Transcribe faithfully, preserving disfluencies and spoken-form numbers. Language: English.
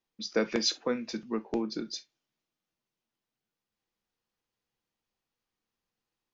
that this quintet recorded.